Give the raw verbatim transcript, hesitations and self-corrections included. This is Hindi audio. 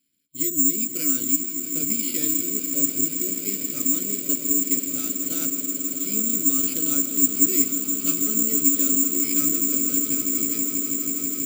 ये नई प्रणाली सभी शैलियों और रूपों के सामान्य तत्वों के साथ साथ चीनी मार्शल आर्ट से जुड़े सामान्य विचारों को शामिल करना चाहती है।